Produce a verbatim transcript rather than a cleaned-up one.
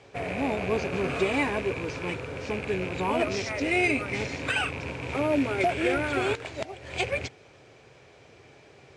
No, it wasn't no dab. It was like something was on it. And it stinks. Oh my God. Every time.